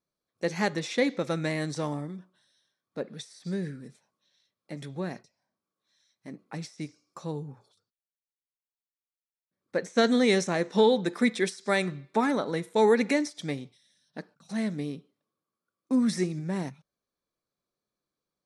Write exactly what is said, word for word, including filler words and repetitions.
that had the shape of a man's arm, but was smooth and wet and icy cold. But suddenly, as I pulled, the creature sprang violently forward against me, a clammy, oozy mass.